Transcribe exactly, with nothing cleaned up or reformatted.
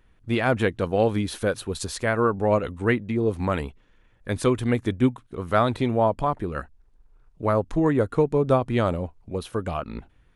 The object of all these fetes was to scatter abroad a great deal of money, and so to make the Duke of Valentinois popular, while poor Jacopo da Piano was forgotten.